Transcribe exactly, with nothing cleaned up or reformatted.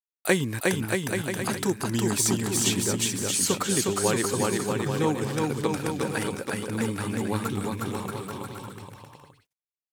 ꯑꯩꯅ ꯑꯇꯣꯞꯄ ꯃꯤꯑꯣꯏꯁꯤꯡꯒꯤ ꯄꯨꯟꯁꯤꯗ ꯁꯣꯛꯍꯜꯂꯤꯕ ꯋꯥꯔꯦꯞ ꯑꯃ ꯂꯧꯕ ꯃꯇꯝꯗ ꯑꯩ ꯅꯨꯡꯅꯥꯡꯅ ꯋꯥꯈꯜ ꯋꯥꯈꯜ